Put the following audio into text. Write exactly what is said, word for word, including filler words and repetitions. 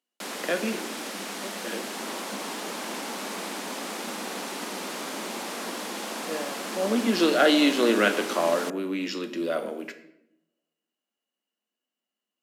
Heavy? Okay. Yeah. Well, we usually, I usually rent a car, and we, we usually do that when we